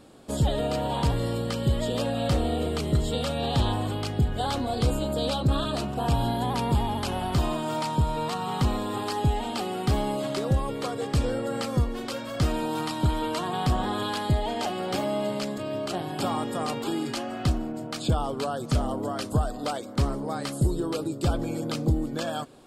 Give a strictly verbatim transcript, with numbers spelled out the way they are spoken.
Child right, child right, right light, right light. Ooh, you really got me in the mood now.